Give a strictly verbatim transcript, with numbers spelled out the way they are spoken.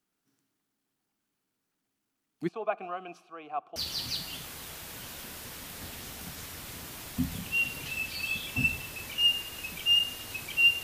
We saw back in Romans three how Paul...